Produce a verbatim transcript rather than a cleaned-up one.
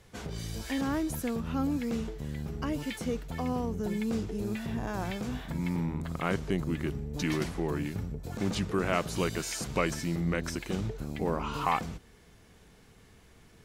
And I'm so hungry. I could take all the meat you have. Hmm, I think we could do it for you. Would you perhaps like a spicy Mexican or a hot